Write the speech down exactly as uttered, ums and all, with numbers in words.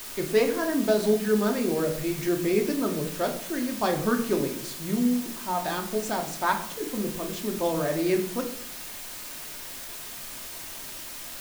If they had embezzled your money or paid your bathing them with treachery, by Hercules, you have ample satisfaction from the punishment already inflicted.